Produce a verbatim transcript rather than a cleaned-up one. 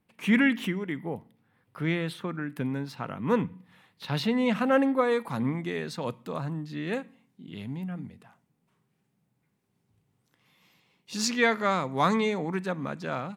귀를 기울이고 그의 소리를 듣는 사람은 자신이 하나님과의 관계에서 어떠한지에 예민합니다. 히스기야가 왕위에 오르자마자